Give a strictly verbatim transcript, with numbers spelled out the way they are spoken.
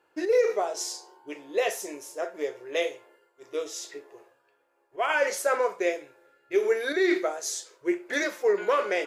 Leave us with lessons that we have learned with those people. While some of them, they will leave us with beautiful moments